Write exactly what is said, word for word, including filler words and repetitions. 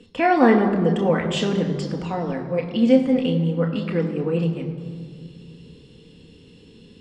Caroline opened the door and showed him into the parlor, where Edith and Amy were eagerly awaiting him.